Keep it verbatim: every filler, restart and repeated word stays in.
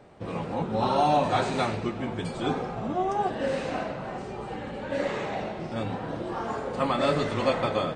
와, 야시장 돌핀 팬츠. 그냥 잠 안 와서 들어갔다가